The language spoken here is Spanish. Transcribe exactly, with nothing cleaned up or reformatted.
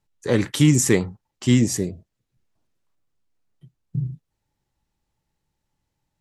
El quince, quince.